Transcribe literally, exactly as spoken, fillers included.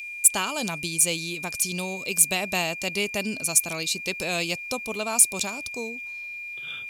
stále nabízejí vakcínu X B B, tedy ten zastaralejší typ. Je to podle vás v pořádku?